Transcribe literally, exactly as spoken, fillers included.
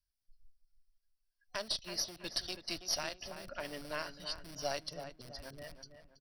Anschließend betrieb die Zeitung eine Nachrichtenseite im Internet.